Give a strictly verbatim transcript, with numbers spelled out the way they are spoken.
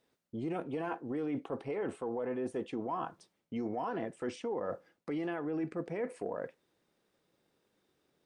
you don't, you're not really prepared for what it is that you want. You want it for sure, but you're not really prepared for it.